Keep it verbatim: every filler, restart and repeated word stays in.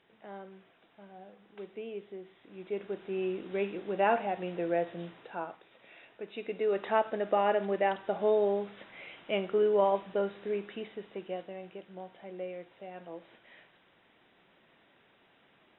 um, uh, with these as you did with the regu- without having the resin tops. But you could do a top and a bottom without the holes and glue all of those three pieces together and get multi-layered sandals.